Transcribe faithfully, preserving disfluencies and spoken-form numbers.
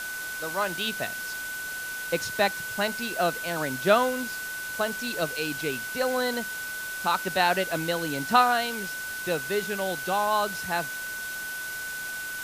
the run defense. Expect plenty of Aaron Jones, plenty of A J Dillon. Talked about it a million times. Divisional dogs have